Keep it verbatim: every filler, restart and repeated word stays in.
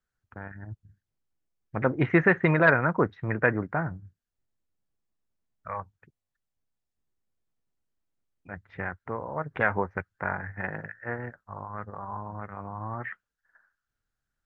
अ, मतलब इसी से सिमिलर है ना, कुछ मिलता जुलता। ओके। अच्छा, तो और क्या हो सकता है? और और और